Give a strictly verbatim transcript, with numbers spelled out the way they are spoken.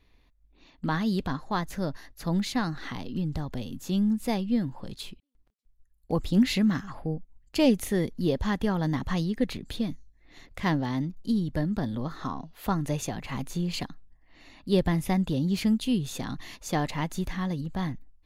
蚂蚁把画册从上海运到北京，再运回去。我平时马虎，这次也怕掉了哪怕一个纸片。看完一本本摞好，放在小茶几上。夜半三点，一声巨响，小茶几塌了一半。